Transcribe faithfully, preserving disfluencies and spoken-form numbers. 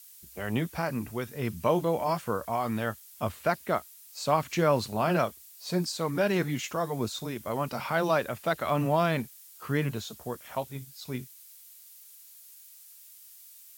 their new patent with a BOGO offer on their Effeka soft gels lineup. Since so many of you struggle with sleep, I want to highlight Effeka Unwind, created to support healthy sleep.